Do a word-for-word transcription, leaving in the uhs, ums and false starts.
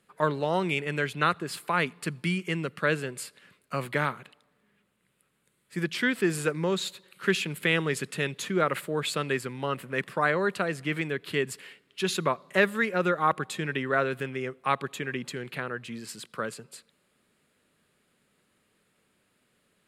are longing and there's not this fight to be in the presence of God. See, the truth is, is that most Christian families attend two out of four Sundays a month, and they prioritize giving their kids just about every other opportunity rather than the opportunity to encounter Jesus' presence.